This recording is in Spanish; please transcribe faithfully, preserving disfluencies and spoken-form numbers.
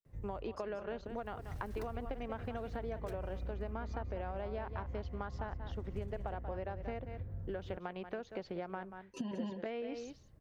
Y con los restos, bueno, antiguamente me imagino que se haría con los restos de masa, pero ahora ya haces masa suficiente para poder hacer los hermanitos que se llaman Space,